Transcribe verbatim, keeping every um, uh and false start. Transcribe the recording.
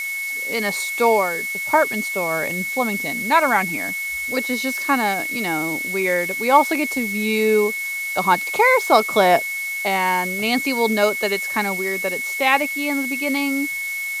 in a store, department store in Flemington, not around here, which is just kind of, you know, weird. We also get to view the Haunted Carousel clip, and Nancy will note that it's kind of weird that it's staticky in the beginning.